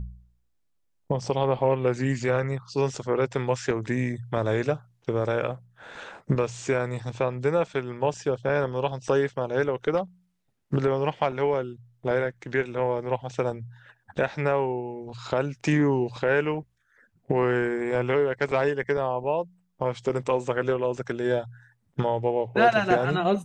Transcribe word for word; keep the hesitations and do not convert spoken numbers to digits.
والصراحة ده حوار لذيذ يعني، خصوصا سفرات المصيف دي مع العيلة تبقى رايقة. بس يعني احنا في عندنا في المصيف يعني لما نروح نصيف مع العيلة وكده، لما نروح مع اللي هو ال- العيلة الكبير، اللي هو نروح مثلا احنا وخالتي وخاله، ويعني اللي هو يبقى كذا عيلة كده مع بعض. معرفش ده اللي انت قصدك عليه ولا قصدك اللي هي مع بابا لا لا واخواتك لا، يعني. انا